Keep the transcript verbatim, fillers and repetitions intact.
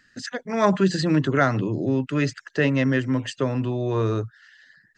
Será que não é um twist assim muito grande? O, o twist que tem é mesmo a questão do,